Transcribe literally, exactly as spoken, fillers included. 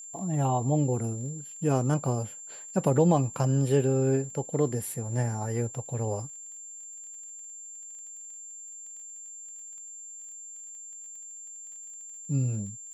いや、モンゴル、いや、なんか、やっぱロマン感じるところですよね、ああいうところは。うん。